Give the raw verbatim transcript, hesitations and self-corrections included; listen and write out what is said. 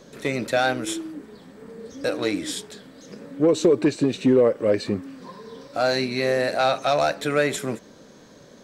Fifteen times at least. What sort of distance do you like racing? I, uh, I, I like to race from